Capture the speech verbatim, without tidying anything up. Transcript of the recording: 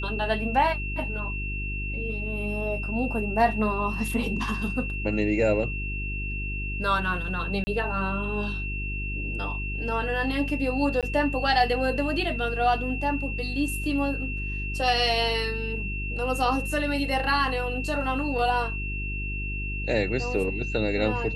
andata d'inverno e comunque l'inverno è fredda. Ma nevicava? No, no, no, no, nevicava. No, no, non ha neanche piovuto il tempo. Guarda, devo, devo dire, abbiamo trovato un tempo bellissimo. Cioè, non lo so, il sole mediterraneo, non c'era una nuvola. Eh, questo, Siamo questa è una gran fortuna.